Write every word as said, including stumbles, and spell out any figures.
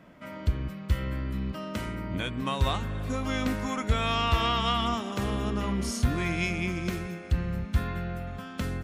Над Малаховим курганом сни.